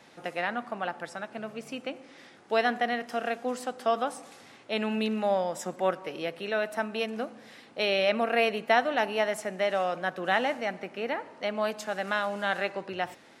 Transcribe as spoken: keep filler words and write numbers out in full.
Antequeranos, como las personas que nos visiten, puedan tener estos recursos todos en un mismo soporte. Y aquí lo están viendo. Eh, hemos reeditado la guía de senderos naturales de Antequera. Hemos hecho además una recopilación